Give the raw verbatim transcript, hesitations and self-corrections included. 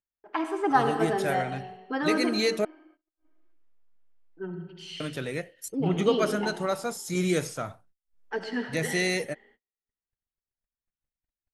ऐसे से गाने बहुत ही पसंद अच्छा है। गाना है। मतलब लेकिन ये थोड़ा मुझे में चले गए। मुझको नहीं पसंद है ऐ- थोड़ा सा सीरियस सा। अच्छा। जैसे